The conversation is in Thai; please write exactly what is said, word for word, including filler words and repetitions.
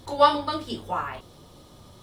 กูว่ามึงต้องขี่ควาย